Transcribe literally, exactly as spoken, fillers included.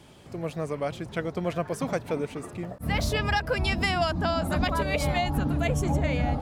Tu można zobaczyć, czego tu można posłuchać przede wszystkim. W zeszłym roku nie było, to zobaczyłyśmy, co tutaj się dzieje.